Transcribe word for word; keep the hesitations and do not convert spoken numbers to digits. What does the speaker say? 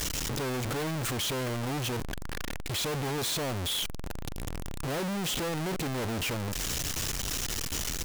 there was grain for sale in Egypt, he said to his sons, "Why do you stand looking at each other?